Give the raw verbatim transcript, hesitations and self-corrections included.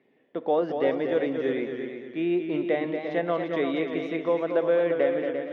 to cause damage और injury की intention होनी चाहिए किसी को मतलब डैमेज